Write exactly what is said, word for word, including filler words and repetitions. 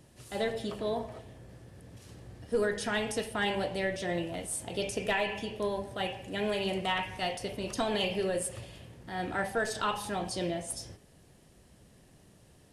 other people who are trying to find what their journey is. I get to guide people like the young lady in the back, uh, Tiffany Tolnay, who was um, our first optional gymnast.